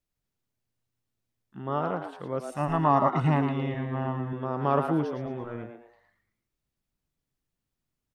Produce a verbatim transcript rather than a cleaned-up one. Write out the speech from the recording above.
ما اعرفش بس انا ما أعرف- يعني ما ما ما اعرفوش عموما يعني.